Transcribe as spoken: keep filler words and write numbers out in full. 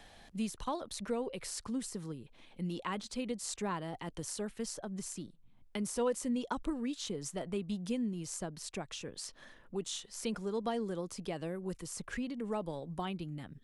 These polyps grow exclusively in the agitated strata at the surface of the sea. And so it's in the upper reaches that they begin these substructures, which sink little by little together with the secreted rubble binding them.